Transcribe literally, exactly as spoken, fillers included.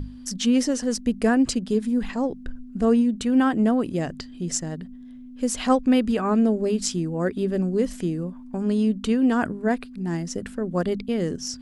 Jesus has begun to give you help, though you do not know it yet, he said. His help may be on the way to you or even with you, only you do not recognize it for what it is.